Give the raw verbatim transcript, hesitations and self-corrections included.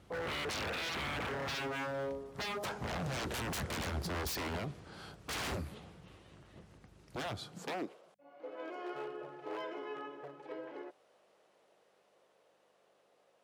Yes, fun.